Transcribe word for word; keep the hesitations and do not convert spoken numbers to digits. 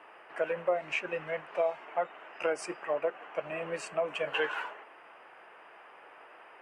Kalimba initially made the Huck Tracy product; the name is now generic.